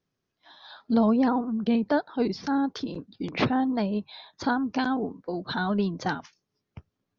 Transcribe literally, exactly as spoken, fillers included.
老友唔記得去沙田源昌里參加緩步跑練習